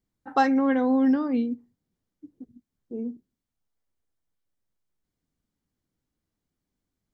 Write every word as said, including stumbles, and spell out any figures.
Pack número uno y... sí.